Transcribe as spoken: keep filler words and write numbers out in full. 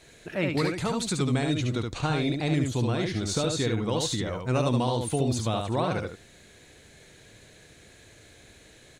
When it comes to the management of pain and inflammation associated with osteo and other mild forms of arthritis,